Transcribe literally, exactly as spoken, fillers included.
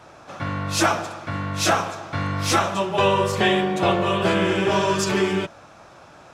Shout, shout, shout, the walls came tumbling.